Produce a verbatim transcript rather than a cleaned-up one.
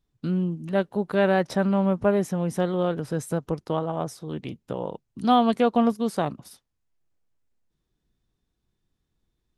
Mm, La cucaracha no me parece muy saludable, o sea, está por toda la basura y todo. No, me quedo con los gusanos.